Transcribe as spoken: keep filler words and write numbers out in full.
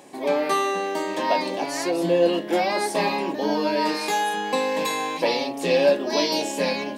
but that's the little girls and boys, painted wings and